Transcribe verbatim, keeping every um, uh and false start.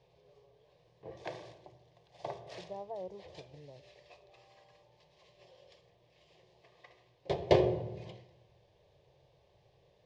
Ты давай руки, блядь.